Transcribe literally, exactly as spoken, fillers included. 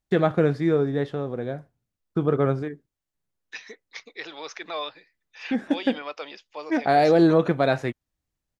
El más conocido, diría yo, por acá. Súper conocido. El bosque no. Oye, me mata a mi esposa si hago Ah, eso. igual el bosque para seguir.